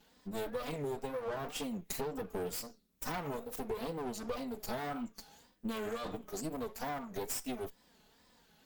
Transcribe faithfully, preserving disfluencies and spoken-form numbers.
the Be'enu, they were watching kill the person. Tamun, if the Be'enu was a Be'enu Tam, no Rabin, because even a Tam gets skewed.